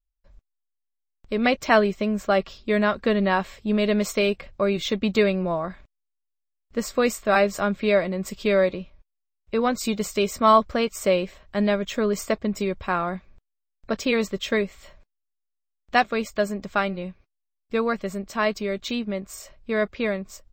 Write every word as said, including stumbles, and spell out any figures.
It might tell you things like, you're not good enough, you made a mistake, or you should be doing more. This voice thrives on fear and insecurity. It wants you to stay small, play it safe, and never truly step into your power. But here's the truth. That voice doesn't define you. Your worth isn't tied to your achievements, your appearance,